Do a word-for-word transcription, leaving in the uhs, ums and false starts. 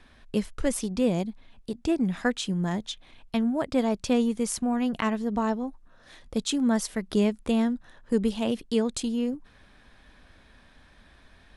If Pussy did, it didn't hurt you much. And what did I tell you this morning out of the Bible? That you must forgive them who behave ill to you?